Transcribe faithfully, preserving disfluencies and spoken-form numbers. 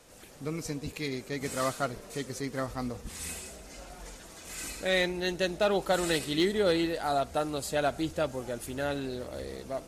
¿Dónde sentís que, que hay que trabajar, que hay que seguir trabajando? En intentar buscar un equilibrio e ir adaptándose a la pista, porque al final eh, va,